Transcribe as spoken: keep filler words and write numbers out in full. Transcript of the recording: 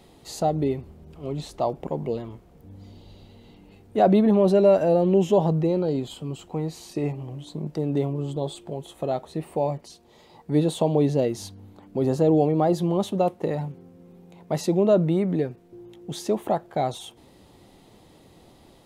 e saber onde está o problema. E a Bíblia, irmãos, ela, ela nos ordena isso, nos conhecermos, entendermos os nossos pontos fracos e fortes. Veja só Moisés. Moisés era o homem mais manso da terra. Mas segundo a Bíblia, o seu fracasso